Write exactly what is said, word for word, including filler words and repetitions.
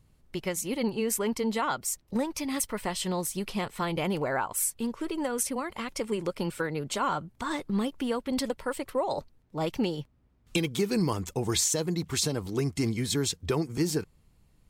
Because you didn't use LinkedIn Jobs. LinkedIn has professionals you can't find anywhere else, including those who aren't actively looking for a new job, but might be open to the perfect role, like me. In a given month, over seventy percent of LinkedIn users don't visit.